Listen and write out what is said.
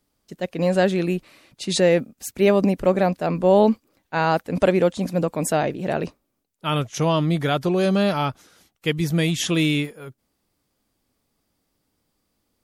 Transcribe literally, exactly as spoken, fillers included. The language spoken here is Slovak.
také nezažili. Čiže sprievodný program tam bol a ten prvý ročník sme dokonca aj vyhrali. Áno, čo vám my gratulujeme a keby sme išli